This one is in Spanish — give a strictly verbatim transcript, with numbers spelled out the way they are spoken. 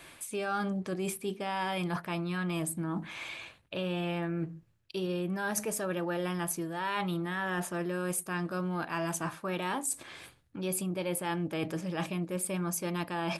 acción turística en los cañones, ¿no? Eh, y no es que sobrevuelan la ciudad ni nada, solo están como a las afueras y es interesante. Entonces la gente se emociona cada vez